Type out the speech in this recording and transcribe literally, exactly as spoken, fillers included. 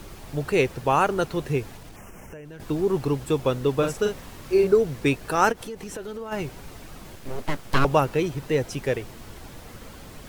मूंखे एतबार नथो थिए त इन टूर ग्रुप जो बंदोबस्त एॾो बेकार कीअं थी सघंदो आहे। मूं त तौबा कई हिते अची करे।